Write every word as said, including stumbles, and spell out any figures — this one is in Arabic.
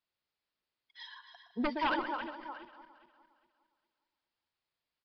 بس هقول